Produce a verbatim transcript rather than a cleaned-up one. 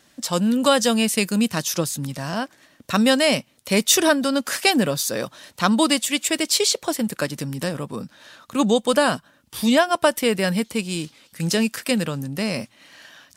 전 과정의 세금이 다 줄었습니다. 반면에 대출 한도는 크게 늘었어요. 담보대출이 최대 칠십 퍼센트까지 듭니다, 여러분. 그리고 무엇보다 분양아파트에 대한 혜택이 굉장히 크게 늘었는데